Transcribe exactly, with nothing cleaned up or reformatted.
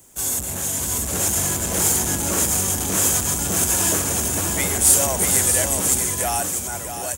Be yourself, give it everything you got, no matter what.